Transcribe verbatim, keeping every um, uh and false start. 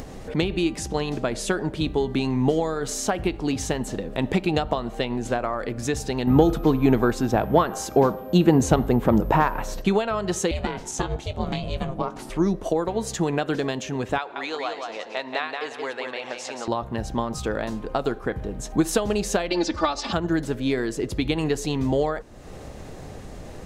may be explained by certain people being more psychically sensitive and picking up on things that are existing in multiple universes at once, or even something from the past. He went on to say that some people may even walk through portals to another dimension without realizing it, and that is where they may have seen the Loch Ness Monster and other cryptids. With so many sightings across hundreds of years, it's beginning to seem more